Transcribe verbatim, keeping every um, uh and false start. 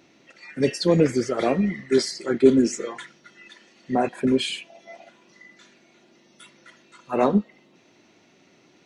Next one is this Aram. This again is a matte finish Aram.